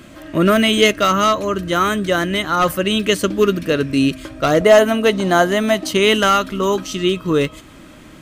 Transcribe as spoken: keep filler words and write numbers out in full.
उन्होंने ये कहा और जान जाने आफरीन के सुपुर्द कर दी। कायदे आज़म के जनाजे में छः लाख लोग शरीक हुए।